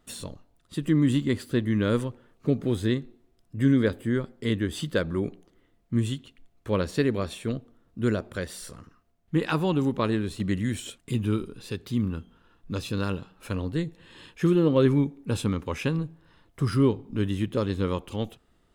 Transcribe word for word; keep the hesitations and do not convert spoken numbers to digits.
C'est une musique extraite d'une œuvre composée d'une ouverture et de six tableaux, musique pour la célébration de la presse. Mais avant de vous parler de Sibelius et de cet hymne national finlandais, je vous donne rendez-vous la semaine prochaine, toujours de dix-huit heures à dix-neuf heures trente